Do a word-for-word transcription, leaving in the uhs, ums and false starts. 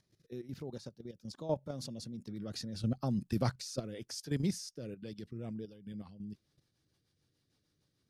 ifrågasätter vetenskapen, sådana som inte vill vaccinera, som är antivaxare, extremister, lägger programledaren i hand.